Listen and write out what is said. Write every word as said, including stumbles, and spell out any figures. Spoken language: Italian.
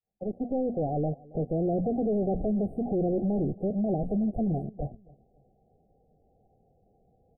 Riciclo rituale, poiché all'epoca doveva prendersi cura del marito malato mentalmente.